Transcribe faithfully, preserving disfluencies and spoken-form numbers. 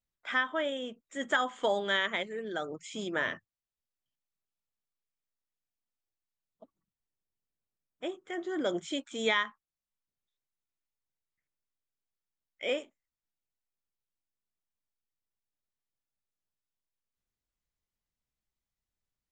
它会制造风啊，还是冷气嘛？诶，这样就是冷气机呀、诶，